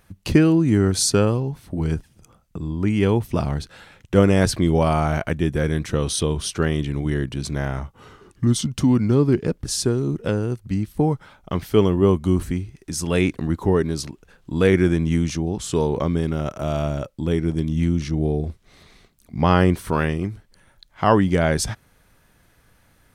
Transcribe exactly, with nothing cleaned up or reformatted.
Kill Yourself with Leo Flowers. Don't ask me why I did that intro so strange and weird just now. Listen to another episode of Before. I'm feeling real goofy. It's late. I'm recording is later than usual, so I'm in a uh, later than usual mind frame. How are you guys?